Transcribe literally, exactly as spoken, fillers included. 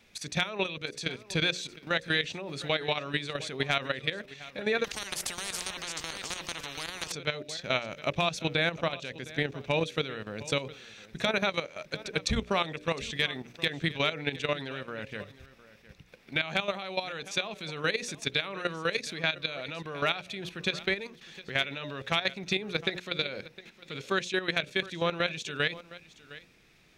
the town a little bit to, to this recreational, this whitewater resource that we have right here. And the other part is to raise a little bit of, a little bit of awareness about uh, a possible dam project that's being proposed for the river. And so we kind of have a, a, a two-pronged approach to getting, getting people out and enjoying the river out here. Now, Hell or High Water itself is a race. It's a downriver race. We had uh, a number of raft teams participating. We had a number of kayaking teams. I think for the for the first year we had fifty-one registered, right?